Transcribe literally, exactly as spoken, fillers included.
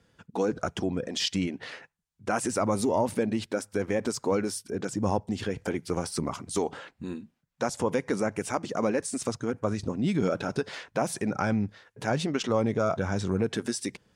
Goldatome entstehen. Das ist aber so aufwendig, dass der Wert des Goldes das überhaupt nicht rechtfertigt, sowas zu machen. So, hm. Das vorweg gesagt. Jetzt habe ich aber letztens was gehört, was ich noch nie gehört hatte, dass in einem Teilchenbeschleuniger, der heißt Relativistic